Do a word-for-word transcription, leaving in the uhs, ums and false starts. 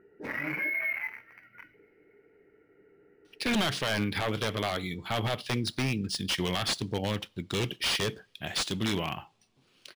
Tell my friend, how the devil are you? How have things been since you were last aboard the good ship S W R?